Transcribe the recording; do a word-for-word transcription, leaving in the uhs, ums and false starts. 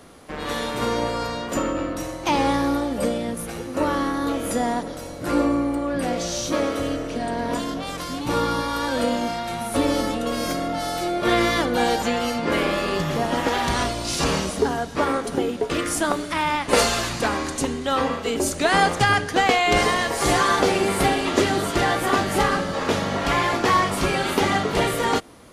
Elvis was a hula shaker, Molly, Ziggy, melody maker. She's a blonde babe, kicks some ass. Doctor know this girl's got class. Charlie's Angels, girls on top, and that steals their pistol.